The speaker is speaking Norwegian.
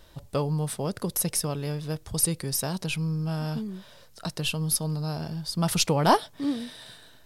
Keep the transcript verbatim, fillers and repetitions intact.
om å få et godt seksualliv på sykehuset, ettersom, mm. ettersom sånn, som jeg forstår det. Mm.